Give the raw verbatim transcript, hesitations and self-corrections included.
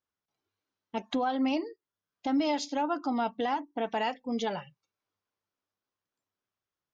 Actualment també es troba com a plat preparat congelat.